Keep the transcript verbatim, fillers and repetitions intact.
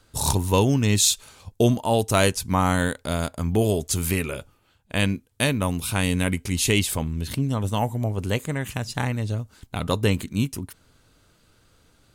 gewoon is om altijd maar uh, een borrel te willen. En, en dan ga je naar die clichés van misschien dat het alcohol wat lekkerder gaat zijn en zo. Nou, dat denk ik niet.